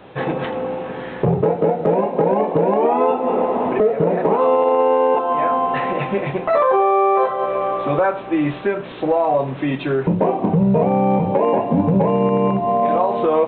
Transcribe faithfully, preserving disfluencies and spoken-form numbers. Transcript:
So that's the synth slalom feature. And also